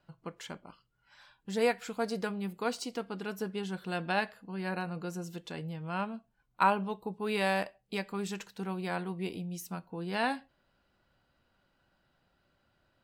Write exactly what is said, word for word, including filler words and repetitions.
potrzebach. Że jak przychodzi do mnie w gości, to po drodze bierze chlebek, bo ja rano go zazwyczaj nie mam, albo kupuje jakąś rzecz, którą ja lubię i mi smakuje.